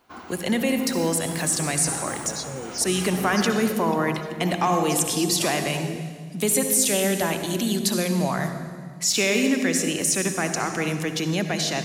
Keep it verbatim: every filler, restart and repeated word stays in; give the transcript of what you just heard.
with innovative tools and customized support, so you can find your way forward and always keep striving. Visit strayer dot e d u to learn more. Strayer University is certified to operate in Virginia by Chevy.